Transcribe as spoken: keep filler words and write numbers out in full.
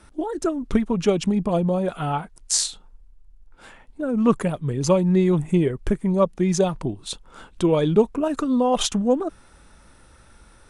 Why don't people judge me by my acts? Now look at me as I kneel here picking up these apples. Do I look like a lost woman?